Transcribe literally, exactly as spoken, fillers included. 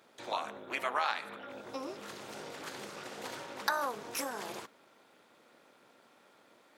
Squad, we've arrived. Mm-hmm. Oh, good.